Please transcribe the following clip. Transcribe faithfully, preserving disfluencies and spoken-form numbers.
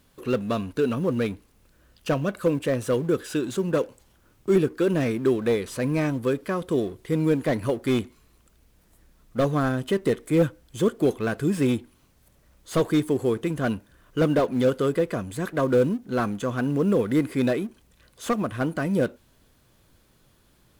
lẩm bẩm tự nói một mình. Trong mắt không che giấu được sự rung động. Uy lực cỡ này đủ để sánh ngang với cao thủ thiên nguyên cảnh hậu kỳ. Đóa hoa chết tiệt kia rốt cuộc là thứ gì? Sau khi phục hồi tinh thần, Lâm Động nhớ tới cái cảm giác đau đớn làm cho hắn muốn nổ điên khi nãy. Sắc mặt hắn tái nhợt.